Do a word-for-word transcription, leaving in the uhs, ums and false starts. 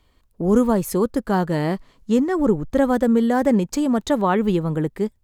ஒரு வாய் சோத்துக்காக என்ன ஒரு உத்தரவாதமில்லாத நிச்சயமற்ற வாழ்வு இவங்களுக்கு